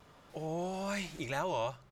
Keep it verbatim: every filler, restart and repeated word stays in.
โอ้ยอีกแล้วเหรอ